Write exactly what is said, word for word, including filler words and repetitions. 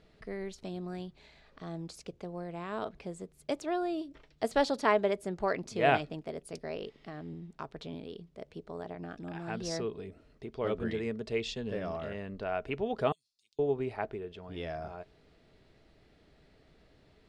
family, um, just get the word out, because it's it's really a special time, but it's important too. Yeah. And I think that it's a great um, opportunity that people that are not normally Absolutely. here. Absolutely. People are Agreed. open to the invitation, they and, are. and uh, people will come. People will be happy to join. Yeah. Uh,